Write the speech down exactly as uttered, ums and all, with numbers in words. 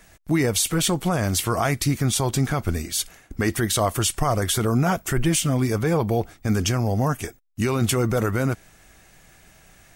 We have special plans for I T consulting companies. Matrix offers products that are not traditionally available in the general market. You'll enjoy better benefits.